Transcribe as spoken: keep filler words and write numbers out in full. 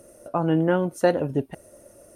on a known set of dependent